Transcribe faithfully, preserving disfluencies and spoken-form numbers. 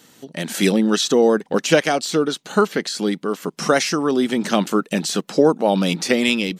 and feeling restored, or check out Serta's Perfect Sleeper for pressure-relieving comfort and support while maintaining a